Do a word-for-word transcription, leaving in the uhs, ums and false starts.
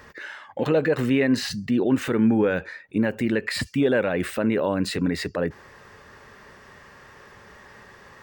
Ongelukkig weens die onvermoë en natuurlik stelery van die A N C munisipaliteit